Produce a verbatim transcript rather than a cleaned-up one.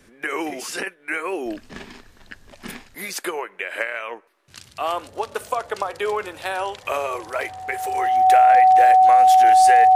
No. He said no. He's going to hell. Um, what the fuck am I doing in hell? Uh, right before you died, that monster said